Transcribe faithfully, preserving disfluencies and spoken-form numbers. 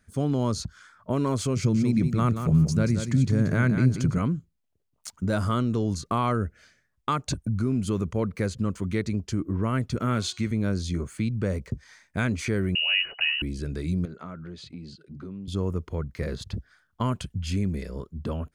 Follow us on our social media platforms, that is Twitter and Instagram. The handles are at Gumzo the podcast, not forgetting to write to us, giving us your feedback and sharing. And the email address is gumzo the podcast at gmail dot com.